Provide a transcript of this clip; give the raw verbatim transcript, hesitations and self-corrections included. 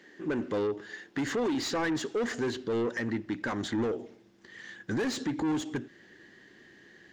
bill before he signs off this bill and it becomes law. This because